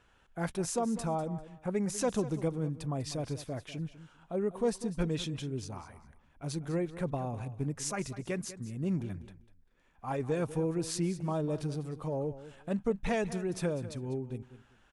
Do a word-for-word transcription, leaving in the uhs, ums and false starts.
After some time, having settled the government to my satisfaction, I requested permission to resign, as a great cabal had been excited against me in England. I therefore received my letters of recall and prepared to return to Old England.